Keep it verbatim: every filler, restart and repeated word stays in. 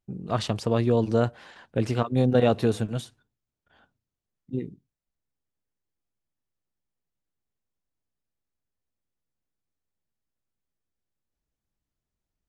Akşam sabah yolda belki kamyonda yatıyorsunuz. Bir-